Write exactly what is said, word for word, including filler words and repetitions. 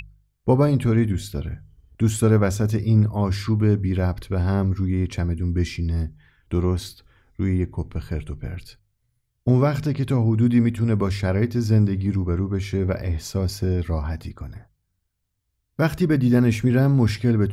بابا اینطوری دوست داره. دوست داره وسط این آشوب بی ربط به هم روی یه چمدون بشینه، درست روی یه کپ خرت و پرت. اون وقته که تا حدودی میتونه با شرایط زندگی روبرو بشه و احساس راحتی کنه. وقتی به دیدنش میرم مشکل به